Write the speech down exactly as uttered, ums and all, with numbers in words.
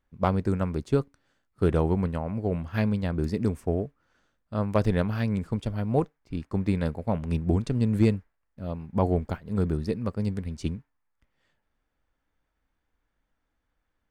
ba mươi tư năm về trước, khởi đầu với một nhóm gồm hai mươi nhà biểu diễn đường phố. Um, và thời điểm năm hai nghìn không trăm hai mươi mốt thì công ty này có khoảng một nghìn bốn trăm nhân viên, um, bao gồm cả những người biểu diễn và các nhân viên hành chính.